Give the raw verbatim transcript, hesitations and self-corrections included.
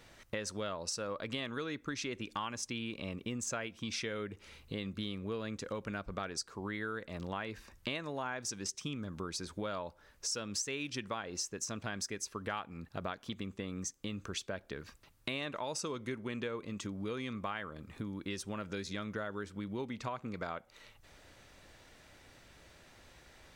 as well. So again, really appreciate the honesty and insight he showed in being willing to open up about his career and life and the lives of his team members as well. Some sage advice that sometimes gets forgotten about keeping things in perspective. And also a good window into William Byron, who is one of those young drivers we will be talking about